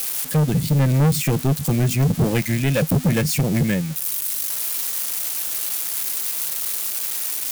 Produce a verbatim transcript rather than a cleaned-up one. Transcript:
tarde finalement sur d'autres mesures pour réguler la population humaine.